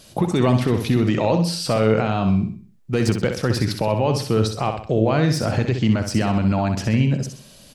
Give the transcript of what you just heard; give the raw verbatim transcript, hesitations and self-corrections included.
quickly run through a few of the odds. So um, these are Bet three sixty-five odds. First up, always, uh, Hideki Matsuyama nineteen,